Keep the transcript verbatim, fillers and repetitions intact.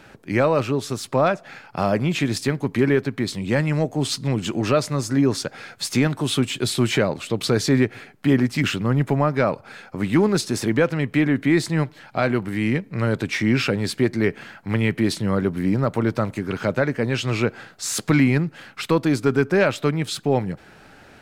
Я ложился спать, а они через стенку пели эту песню. Я не мог уснуть, ужасно злился. В стенку суч- стучал, чтобы соседи пели тише, но не помогало. В юности с ребятами пели песню о любви, но это чиж. Они спели мне песню о любви, на поле танки грохотали. Конечно же, «Сплин», что-то из ДДТ, а что не вспомню.